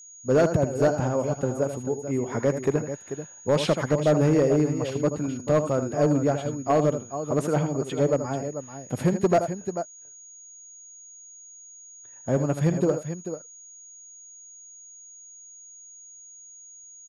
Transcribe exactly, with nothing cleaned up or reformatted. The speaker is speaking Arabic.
بدات الزقها واحط الزق في بقي وحاجات كده، واشرب حاجات بقى اللي هي ايه مشروبات الطاقه القوي دي عشان اقدر خلاص القهوه ما بقتش جايبه معايا. ففهمت بقى فهمت بقى ايوه انا فهمت بقى فهمت بقى